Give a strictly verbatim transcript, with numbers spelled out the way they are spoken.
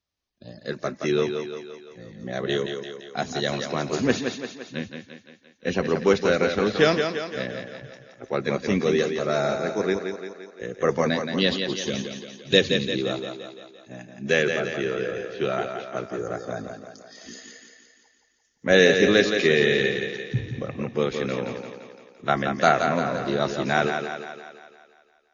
Eh, el partido eh, me abrió hace ya unos cuantos meses eh, esa propuesta de resolución, eh, la cual tengo cinco días para recurrir, eh, propone mi expulsión definitiva eh, del partido de Ciudadanos, Partido de la Ciudadanía. Me he de decirles que, bueno, no puedo sino lamentar, ¿no?, la deriva final